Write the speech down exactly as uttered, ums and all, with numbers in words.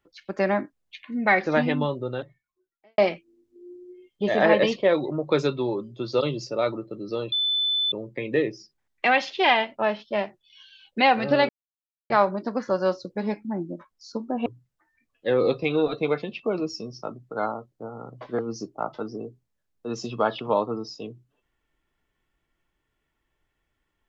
Tipo, tem tipo, um barquinho. Você vai remando, né? É. E é, você vai acho deitar. que é alguma coisa do, dos anjos, sei lá, Gruta dos Anjos. Não tem desse? Eu acho que é, eu acho que é. Meu, muito ah. legal, muito gostoso. Eu super recomendo. Super recomendo. Eu, eu, tenho, eu tenho bastante coisa, assim, sabe? Pra, pra, pra visitar, fazer, fazer esses bate-voltas, assim.